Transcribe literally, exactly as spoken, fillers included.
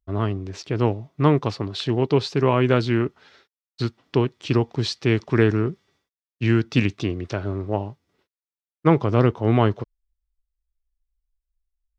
ないんですけど、なんかその仕事してる間中、ずっと記録してくれるユーティリティみたいなのは、なんか誰かうまいこ